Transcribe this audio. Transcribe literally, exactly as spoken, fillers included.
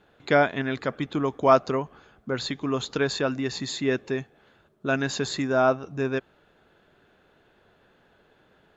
en el capítulo cuatro, versículos trece al diecisiete, la necesidad de